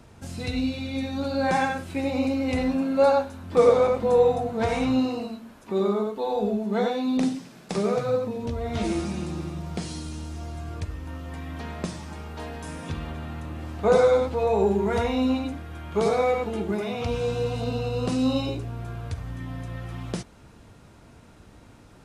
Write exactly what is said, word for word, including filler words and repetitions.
See you laughing in the purple rain, purple rain, purple rain, purple rain, purple rain.